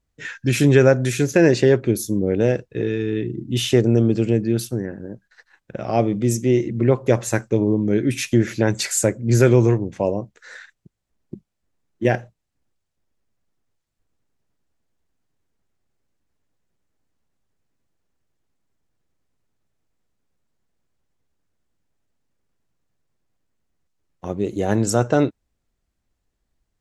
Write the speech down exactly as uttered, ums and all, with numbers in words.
Düşünceler, düşünsene şey yapıyorsun böyle, e, iş yerinde müdürüne diyorsun yani. "E, Abi biz bir blok yapsak da bugün böyle üç gibi falan çıksak güzel olur mu falan. Ya abi yani zaten